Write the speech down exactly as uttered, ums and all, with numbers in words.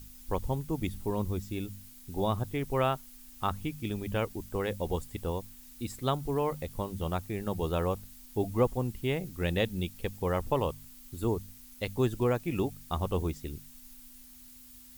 প্ৰথমটো বিস্ফোৰণ হৈছিল গুৱাহাটীৰ পৰা আশী কিলোমিটাৰ উত্তৰে অৱস্থিত ইছলামপুৰৰ এখন জনাকীৰ্ণ বজাৰত উগ্ৰপন্থীয়ে গ্ৰেনেড নিক্ষেপ কৰাৰ ফলত, য'ত একৈশ গৰাকী লোক আহত হৈছিল।